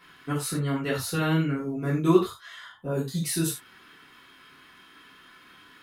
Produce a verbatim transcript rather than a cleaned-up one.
Sonny Anderson ou même d'autres, heu, qui que ce